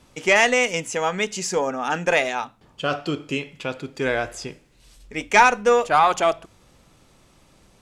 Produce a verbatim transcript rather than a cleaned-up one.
Michele e insieme a me ci sono Andrea. Ciao a tutti, ciao a tutti ragazzi. Riccardo. Ciao, ciao a tutti.